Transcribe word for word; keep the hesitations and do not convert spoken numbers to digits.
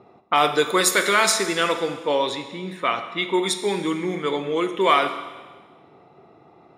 Ad questa classe di nanocompositi, infatti, corrisponde un numero molto alto